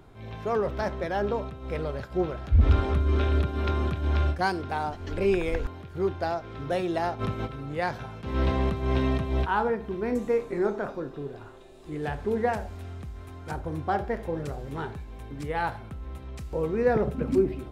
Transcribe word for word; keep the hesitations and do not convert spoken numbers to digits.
Solo está esperando que lo descubra. Canta, ríe, disfruta, baila, viaja. Abre tu mente en otras culturas y la tuya la compartes con los demás. Viaja. Olvida los prejuicios.